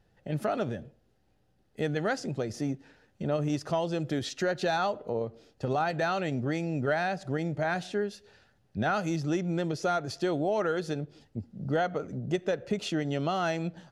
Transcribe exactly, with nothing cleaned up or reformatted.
in front of them in the resting place. He, you know, he calls them to stretch out or to lie down in green grass, green pastures. Now he's leading them beside the still waters, and grab, get that picture in your mind